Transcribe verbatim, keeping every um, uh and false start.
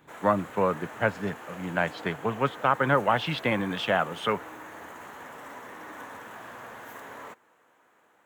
run for the president of the United States? What, what's stopping her? Why is she standing in the shadows? So